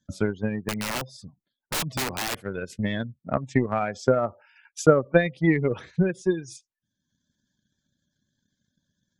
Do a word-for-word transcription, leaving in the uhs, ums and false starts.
If there's anything else, I'm too high for this, man. I'm too high. So, so thank you. This is